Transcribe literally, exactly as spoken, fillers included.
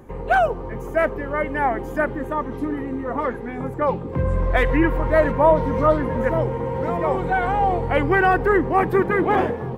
Accept it right now. Accept this opportunity in your hearts, man. Let's go. Hey, beautiful day to ball with your brothers. Let's go. Let's go. Hey, win on three. One, two, three, win.